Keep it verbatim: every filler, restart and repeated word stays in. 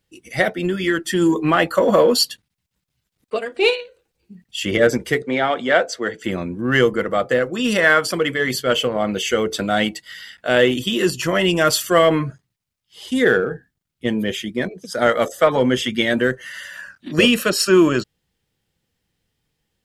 Happy New Year to my co-host, Butter Peep. She hasn't kicked me out yet, so we're feeling real good about that. We have somebody very special on the show tonight. Uh, he is joining us from here in Michigan, a fellow Michigander. Lee Fasu is